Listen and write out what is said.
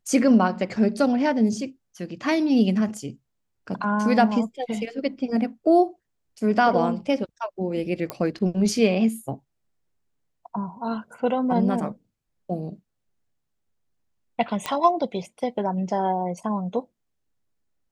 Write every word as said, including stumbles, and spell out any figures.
지금 막 이제 결정을 해야 되는 시 저기 타이밍이긴 하지. 그러니까 둘 다 아, 비슷한 오케이. 시기에 소개팅을 했고 둘 다 그럼, 너한테 좋다고 얘기를 거의 동시에 했어. 아, 아, 그러면은 만나자고. 어. 약간 상황도 비슷해? 그 남자의 상황도?